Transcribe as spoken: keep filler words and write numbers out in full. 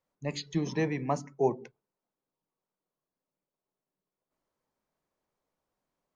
Next Tuesday we must vote.